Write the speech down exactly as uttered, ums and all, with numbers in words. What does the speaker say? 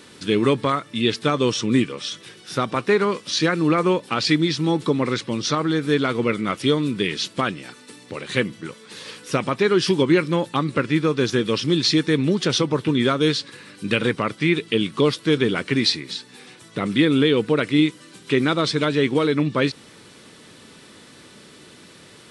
de Europa y Estados Unidos. Zapatero se ha anulado a sí mismo como responsable de la gobernación de España, por ejemplo. Zapatero y su gobierno han perdido desde dos mil siete muchas oportunidades de repartir el coste de la crisis. También leo por aquí que nada será ya igual en un país